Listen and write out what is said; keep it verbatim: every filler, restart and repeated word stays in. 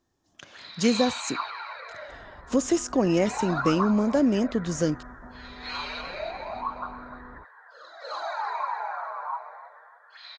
Diz assim: vocês conhecem bem o mandamento dos antigos.